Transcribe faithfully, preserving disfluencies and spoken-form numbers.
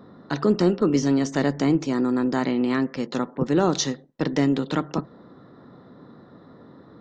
Al contempo bisogna stare attenti a non andare neanche troppo veloce, perdendo troppa